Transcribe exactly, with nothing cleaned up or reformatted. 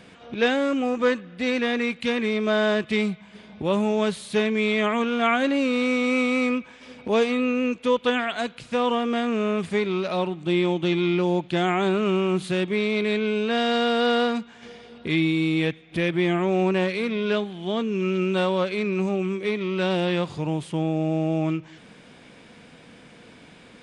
لا مبدل لكلماته وهو السميع العليم وإن تطع أكثر من في الأرض يضلوك عن سبيل الله إن يتبعون إلا الظن وإن هم إلا يخرصون